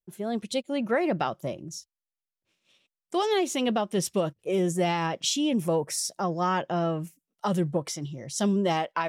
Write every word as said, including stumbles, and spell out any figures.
feeling particularly great about things. The one nice thing about this book is that she invokes a lot of other books in here, some that I